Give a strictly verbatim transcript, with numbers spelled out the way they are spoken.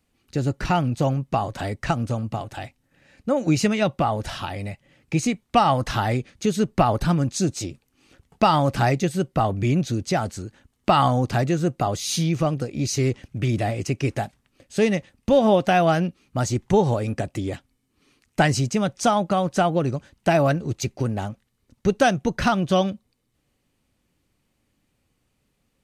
叫做抗中保台，抗中保台。那么为什么要保台呢？其实保台就是保他们自己，保台就是保民主价值，保台就是保西方的一些未来的这价值。所以呢，保护台湾嘛是保护因家己啊。但是这么糟糕糟糕的讲，台湾有一群人不但不抗中，